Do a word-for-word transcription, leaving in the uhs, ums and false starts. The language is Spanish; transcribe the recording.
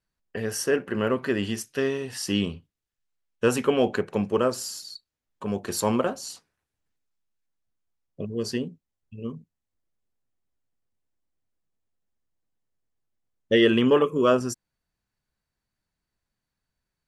Es el primero que dijiste, sí. Es así como que con puras, como que sombras, algo así, ¿no? ¿Y el Limbo lo jugabas?